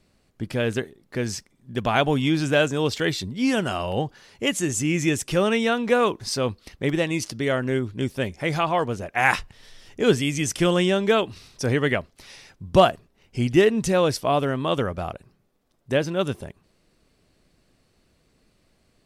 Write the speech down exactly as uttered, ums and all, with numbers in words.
because because the Bible uses that as an illustration. You know, it's as easy as killing a young goat. So maybe that needs to be our new new thing. Hey, how hard was that? Ah, it was easy as killing a young goat. So here we go. But he didn't tell his father and mother about it. There's another thing.